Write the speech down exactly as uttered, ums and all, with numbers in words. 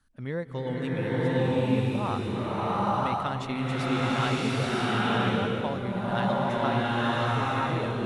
A miracle only means God. You may conscientiously deny it, but do not call your denial a triumph.